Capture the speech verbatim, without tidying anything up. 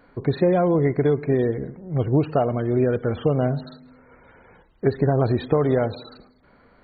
Porque si hay algo que creo que nos gusta a la mayoría de personas es quizás las historias